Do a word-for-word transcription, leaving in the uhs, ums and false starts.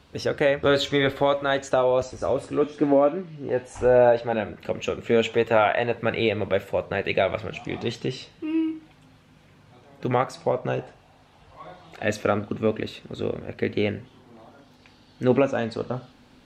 Ist okay. So, jetzt spielen wir Fortnite. Star Wars ist ausgelutscht geworden. Jetzt, äh, ich meine, kommt schon. Früher oder später endet man eh immer bei Fortnite, egal was man spielt, richtig? Hm. Du magst Fortnite? Er ist verdammt gut, wirklich. Also, er killt jeden. Nur Platz eins, oder?